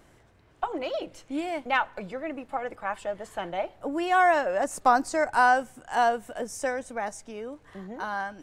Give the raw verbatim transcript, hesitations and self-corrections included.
Oh, neat. Yeah. Now, you're going to be part of the craft show this Sunday. We are a, a sponsor of, of uh, S I R S Rescue. Mm-hmm. um,